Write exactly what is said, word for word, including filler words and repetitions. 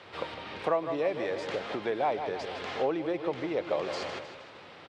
from the heaviest to the lightest, all Iveco vehicles